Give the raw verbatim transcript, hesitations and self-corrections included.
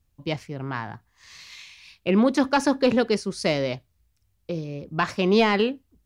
copia firmada. En muchos casos, ¿qué es lo que sucede? Eh, va genial